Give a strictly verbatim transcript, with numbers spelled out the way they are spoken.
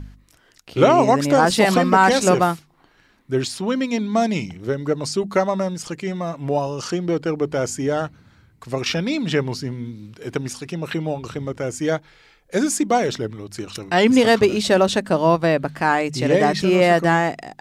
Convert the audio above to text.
לא, רוקסטאר שוחים בכסף. They're swimming in money, והם גם עשו כמה מהמשחקים המוערכים ביותר בתעשייה, כבר שנים שהם עושים את המשחקים הכי מוערכים בתעשייה. איזה סיבה יש להם להוציא עכשיו? האם נראה ב-אי שלוש הקרוב בקיץ, שלדעתי